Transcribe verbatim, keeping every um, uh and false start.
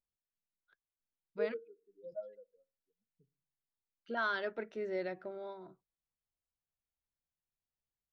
Pero Bueno, yo quería saber a Sebastián. claro, porque era como,